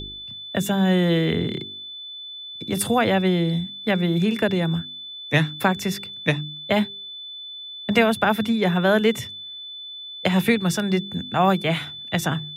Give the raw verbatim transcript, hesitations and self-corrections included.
Altså, øh, jeg tror, jeg vil, jeg vil helgardere mig. Ja. Faktisk. Ja. Ja. Men det er også bare, fordi jeg har været lidt... Jeg har følt mig sådan lidt... Nå ja, altså...